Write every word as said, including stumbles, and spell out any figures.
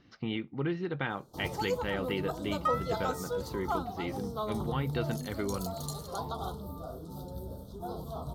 Can you, what is it about X-linked A L D that leads to the development of cerebral disease, and, and why doesn't everyone